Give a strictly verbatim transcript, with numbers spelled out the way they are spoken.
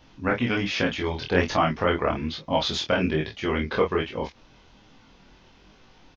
Regularly scheduled daytime programs are suspended during coverage of